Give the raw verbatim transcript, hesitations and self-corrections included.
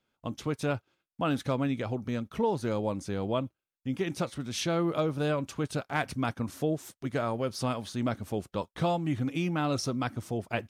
on Twitter. My name's Carl Main. You get hold of me on claw zero one zero one. You can get in touch with the show over there on Twitter at Mac and Forth. We got our website, obviously, mac and forth dot com. You can email us at mac and forth at